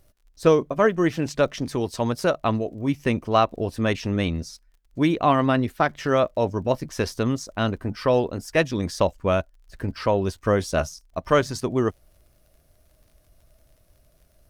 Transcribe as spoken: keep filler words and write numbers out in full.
So a very brief introduction to Automata and what we think lab automation means. We are a manufacturer of robotic systems and a control and scheduling software to control this process, a process that we're